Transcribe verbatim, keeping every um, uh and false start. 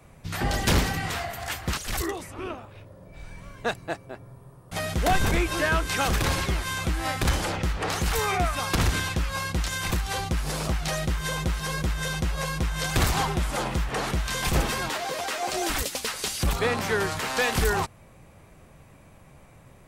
One beat down coming! Avengers, defenders!